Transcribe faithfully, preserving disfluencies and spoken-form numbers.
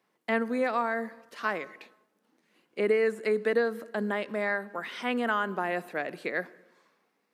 And we are tired. It is a bit of a nightmare. We're hanging on by a thread here.